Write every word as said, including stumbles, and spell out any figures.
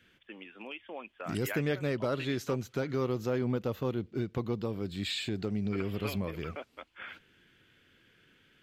optymizmu i słońca. Jestem ja jak najbardziej, stąd tego rodzaju metafory pogodowe dziś dominują w rozmowie.